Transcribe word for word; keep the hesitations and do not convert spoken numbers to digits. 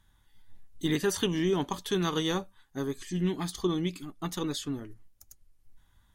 Il est attribué en partenariat avec l'Union astronomique internationale.